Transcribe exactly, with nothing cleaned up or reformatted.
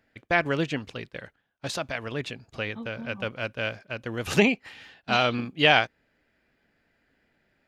Like Bad Religion played there. I saw Bad Religion play at Oh, the at the wow. at the at the Rivoli. Um, yeah,